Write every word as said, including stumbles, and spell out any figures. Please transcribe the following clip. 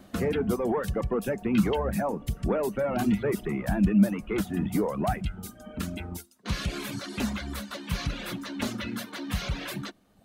Catered to the work of protecting your health, welfare, and safety, and in many cases, your life.